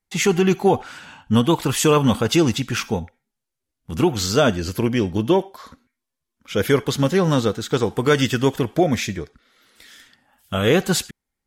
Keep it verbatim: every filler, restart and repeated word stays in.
Еще далеко, но доктор все равно хотел идти пешком. Вдруг сзади затрубил гудок. Шофер посмотрел назад и сказал: «Погодите, доктор, помощь идет». А это